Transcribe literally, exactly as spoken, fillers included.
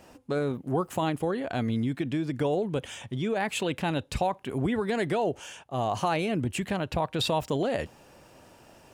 uh, work fine for you. I mean, you could do the gold, but you actually kind of talked. We were going to go uh, high end, but you kind of talked us off the ledge.